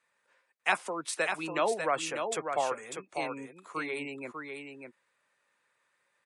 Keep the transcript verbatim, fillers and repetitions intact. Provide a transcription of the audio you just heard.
efforts that efforts we know that Russia we know took, Russia part in, took part in, in creating and creating and